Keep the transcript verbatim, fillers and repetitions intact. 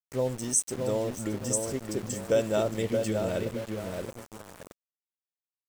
Splendiste dans le district du Banat méridional.